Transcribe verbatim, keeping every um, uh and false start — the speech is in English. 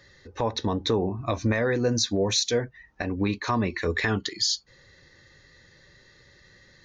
the portmanteau of Maryland's Worcester and Wicomico counties.